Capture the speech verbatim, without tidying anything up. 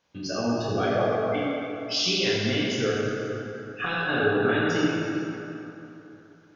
down to write up. She and Mentor had a romantic